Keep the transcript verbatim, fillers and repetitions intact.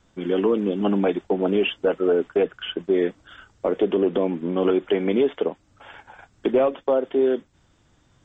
luni, nu numai de comuniști, dar cred că și de partidul domnului prim-ministru. Pe de altă parte,